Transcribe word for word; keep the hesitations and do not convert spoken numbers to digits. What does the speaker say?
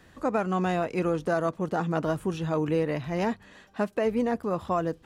که برنامه ایروش در راپورت احمد غفور جهولیر هیا هف بیوینک و خالد